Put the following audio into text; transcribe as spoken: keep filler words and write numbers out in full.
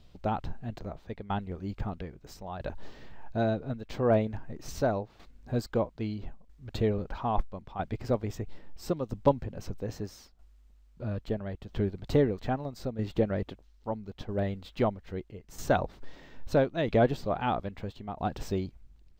that, enter that figure manually. You can't do it with the slider. Uh, and the terrain itself has got the material at half bump height, because obviously some of the bumpiness of this is uh, generated through the material channel and some is generated from the terrain's geometry itself. So there you go. I just thought, out of interest, you might like to see